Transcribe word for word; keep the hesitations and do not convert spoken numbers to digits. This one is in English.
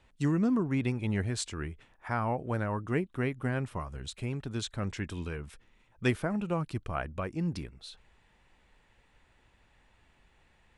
You remember reading in your history how, when our great-great-grandfathers came to this country to live, they found it occupied by Indians.